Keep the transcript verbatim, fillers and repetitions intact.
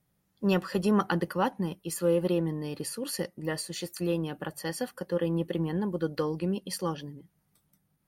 Необходимы адекватные и своевременные ресурсы для осуществления процессов, которые непременно будут долгими и сложными.